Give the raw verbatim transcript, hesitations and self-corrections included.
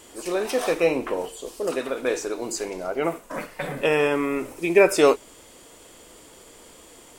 sulla ricerca che è in corso, quello che dovrebbe essere un seminario, no? Ehm, ringrazio